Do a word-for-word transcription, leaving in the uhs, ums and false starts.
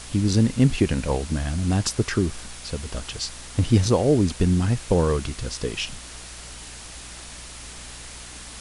"He was an impudent old man, and that's the truth," said the Duchess, "and he has always been my thorough detestation."